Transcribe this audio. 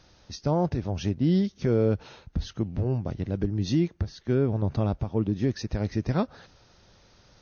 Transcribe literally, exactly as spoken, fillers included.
protestante, évangélique, euh, parce que bon, bah il y a de la belle musique, parce que on entend la parole de Dieu, et cetera, et cetera.